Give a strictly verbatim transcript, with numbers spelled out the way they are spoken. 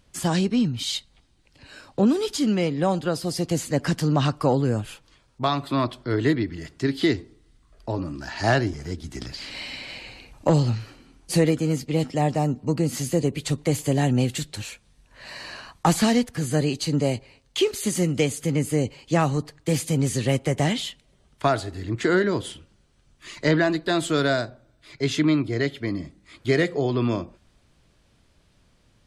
Sahibiymiş. Onun için mi Londra sosyetesine katılma hakkı oluyor? Banknot öyle bir bilettir ki onunla her yere gidilir. Oğlum, söylediğiniz biletlerden bugün sizde de birçok desteler mevcuttur. Asalet kızları içinde kim sizin destenizi yahut destenizi reddeder? Farz edelim ki öyle olsun. Evlendikten sonra eşimin gerek beni gerek oğlumu